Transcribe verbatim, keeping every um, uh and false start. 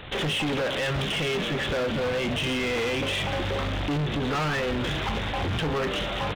Toshiba M K six thousand eight G A H is designed to work